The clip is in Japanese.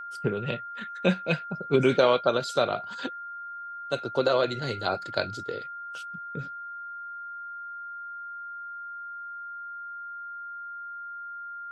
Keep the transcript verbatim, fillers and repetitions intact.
けどね。売る側からしたら、なんかこだわりないなって感じで。